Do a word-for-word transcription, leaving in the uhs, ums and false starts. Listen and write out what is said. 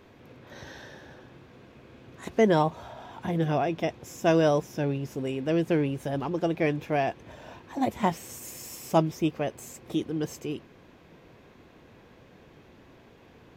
I've been ill. I know, I get so ill so easily. There is a reason. I'm not going to go into it. I like to have some secrets, keep the mystique.